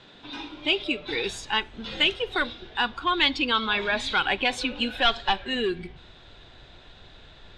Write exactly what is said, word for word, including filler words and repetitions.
Thank you, Bruce. I, thank you for uh, commenting on my restaurant. I guess you, you felt a hoog.